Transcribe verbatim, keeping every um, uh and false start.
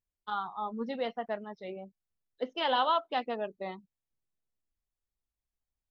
हाँ हाँ, मुझे भी ऐसा करना चाहिए। इसके अलावा आप क्या क्या करते हैं?